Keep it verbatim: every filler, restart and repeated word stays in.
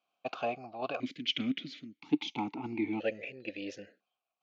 Beiträgen wurde auf den Status von Drittstaatangehörigen hingewiesen.